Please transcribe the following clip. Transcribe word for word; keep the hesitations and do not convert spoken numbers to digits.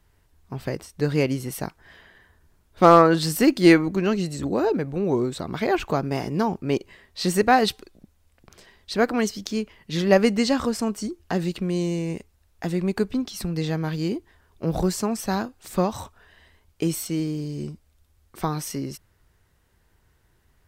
en fait, de réaliser ça. Enfin, je sais qu'il y a beaucoup de gens qui se disent « Ouais, mais bon, euh, c'est un mariage, quoi. » Mais non, mais je sais pas, je, je sais pas comment l'expliquer. Je l'avais déjà ressenti avec mes, avec mes copines qui sont déjà mariées. On ressent ça fort. Et c'est... Enfin, c'est...